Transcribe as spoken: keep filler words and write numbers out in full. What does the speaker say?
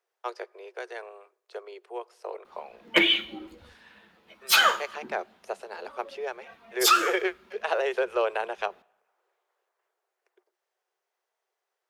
นอกจากนี้ก็ยังจะมีพวกโซนของ คล้ายๆกับศาสนาและความเชื่อไหมหรือ อะไรโซนๆนั้นนะครับ